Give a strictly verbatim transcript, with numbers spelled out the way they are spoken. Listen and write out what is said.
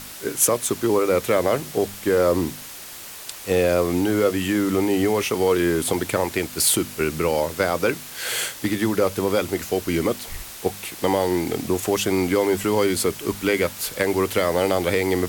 Sats upp i Åre där jag tränar. Och eh, eh, nu över jul och nyår så var det ju som bekant inte superbra väder. Vilket gjorde att det var väldigt mycket folk på gymmet. Och när man då får sin, jag och min fru har ju så ett upplägg att en går och tränar, den andra hänger med